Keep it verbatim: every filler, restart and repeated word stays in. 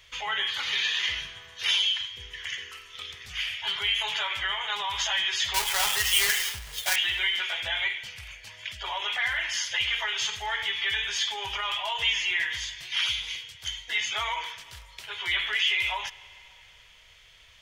Ordered community. I'm grateful to have grown alongside this school throughout this year, especially during the pandemic. To all the parents, thank you for the support you've given the school throughout all these years. Please know that we appreciate all